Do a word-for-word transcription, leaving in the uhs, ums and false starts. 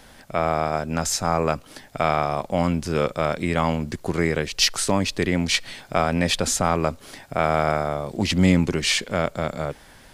Uh, na sala uh, onde uh, irão decorrer as discussões. Teremos uh, nesta sala uh, os membros uh, uh,